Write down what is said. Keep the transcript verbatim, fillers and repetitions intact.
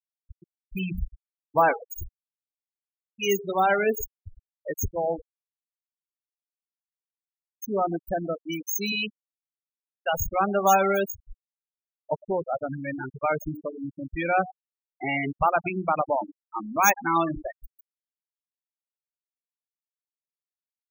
P virus. P is the virus. It's called two ten dot E X E. Just run the virus. Of course, I don't have an antivirus installed on the computer. And bada bing, bada bong. I'm right now infected.